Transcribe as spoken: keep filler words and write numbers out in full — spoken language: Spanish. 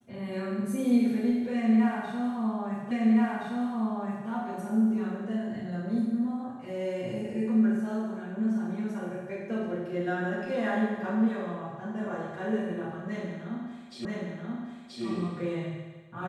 Eh, sí, Felipe, mira, yo, este, mira, yo estaba pensando últimamente en, en lo mismo. Eh, he, he conversado con algunos amigos al respecto porque la verdad que hay un cambio bastante radical desde la pandemia, ¿no? Sí, Pandemia, ¿no? Como sí. que